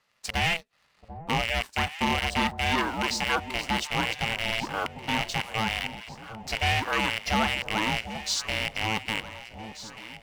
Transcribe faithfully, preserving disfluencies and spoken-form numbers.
Today, all your fat boys out there, listen up, cause this one's gonna be magic for you. Today, I am Johnny Black, stay happy.